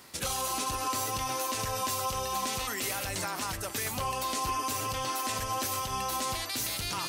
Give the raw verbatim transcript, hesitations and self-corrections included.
Don't realize I have to pay more. Ah,